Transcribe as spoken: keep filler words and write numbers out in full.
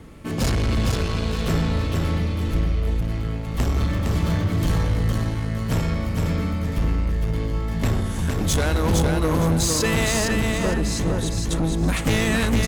Trying to hold on to sand, but it slips between my hands.